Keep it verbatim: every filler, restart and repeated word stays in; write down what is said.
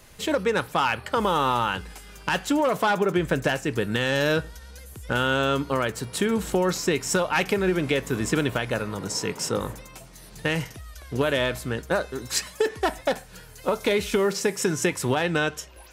Should have been a five. Come on. A two or a five would have been fantastic, but no. Um, all right, so two, four, six. So I cannot even get to this, even if I got another six. So, eh, what else, man? Uh, okay, sure, six and six. Why not?